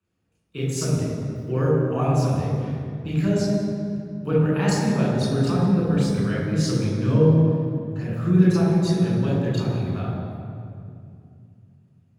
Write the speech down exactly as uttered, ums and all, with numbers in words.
It's Sunday or on Sunday because when we're asking about this, we're talking to the person directly, so we know kind of who they're talking to and what they're talking about.